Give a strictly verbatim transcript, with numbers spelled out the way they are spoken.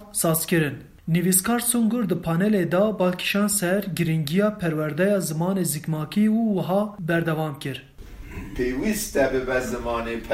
sazkirin. Nivîskar Sungur di panelê da balkîşan ser giringiya perwerdeya zimanê zikmakî û wiha berdewam kir. Pêwîst e bibe zimanê